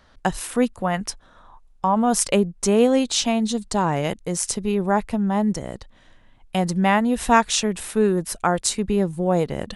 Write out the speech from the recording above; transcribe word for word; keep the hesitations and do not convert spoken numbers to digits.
A frequent, almost a daily change of diet is to be recommended, and manufactured foods are to be avoided.